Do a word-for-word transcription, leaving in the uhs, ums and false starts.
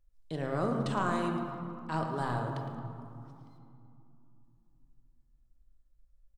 In our own time, out loud.